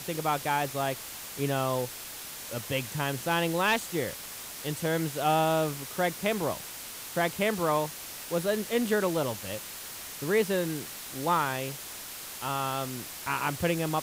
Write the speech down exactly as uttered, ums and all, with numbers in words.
think about guys like, you know, a big-time signing last year in terms of Craig Kimbrell. Craig Kimbrell was in- injured a little bit. The reason why um, I- I'm putting him up